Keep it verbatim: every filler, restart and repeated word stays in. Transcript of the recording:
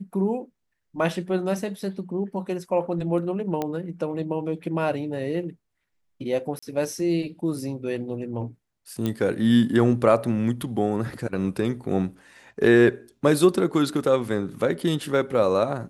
cru, mas tipo, ele não é cem por cento cru porque eles colocam de molho no limão, né? Então o limão meio que marina ele e é como se estivesse cozindo ele no limão. Sim, cara. E é um prato muito bom, né, cara? Não tem como. É, mas outra coisa que eu tava vendo, vai que a gente vai pra lá